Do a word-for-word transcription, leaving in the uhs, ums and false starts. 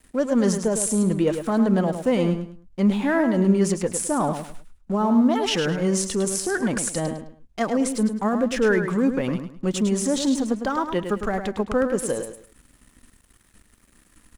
Rhythm is thus seen to be a fundamental thing inherent in the music itself, while measure is, to a certain extent, at least an arbitrary grouping which musicians have adopted for practical purposes.